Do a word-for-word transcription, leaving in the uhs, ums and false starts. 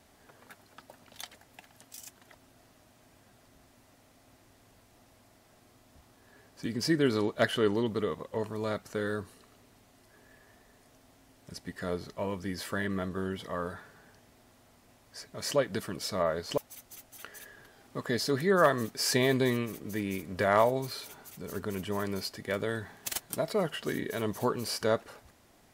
So you can see there's a, actually a little bit of overlap there. That's because all of these frame members are a slight different size. Okay, so here I'm sanding the dowels that are going to join this together. That's actually an important step.